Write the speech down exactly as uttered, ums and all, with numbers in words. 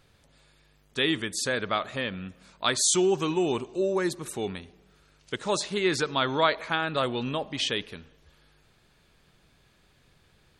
David said about him, I saw the Lord always before me. Because he is at my right hand, I will not be shaken.